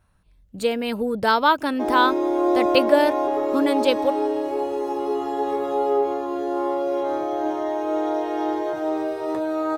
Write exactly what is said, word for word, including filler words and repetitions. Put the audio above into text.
जंहिं में हू दावा कनि था त टिगर हुननि जे पुट